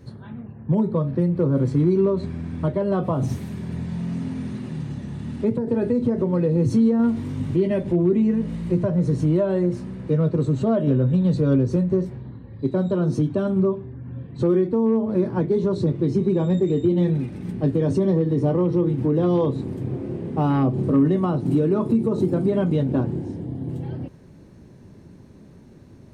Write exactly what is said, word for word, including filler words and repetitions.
Muy contentos de recibirlos acá en La Paz. Esta estrategia, como les decía, viene a cubrir estas necesidades que nuestros usuarios, los niños y adolescentes, están transitando, sobre todo eh, aquellos específicamente que tienen alteraciones del desarrollo vinculados a problemas biológicos y también ambientales.